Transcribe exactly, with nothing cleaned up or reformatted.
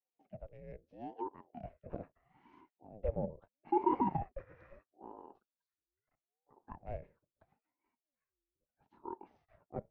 けどね。でも、はい。